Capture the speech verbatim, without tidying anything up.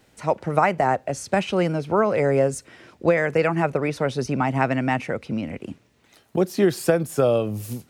help provide that, especially in those rural areas where they don't have the resources you might have in a metro community. What's your sense of